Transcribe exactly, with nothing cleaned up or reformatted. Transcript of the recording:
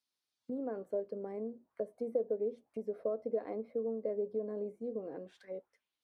Niemand sollte meinen, dass dieser Bericht die sofortige Einführung der Regionalisierung anstrebt.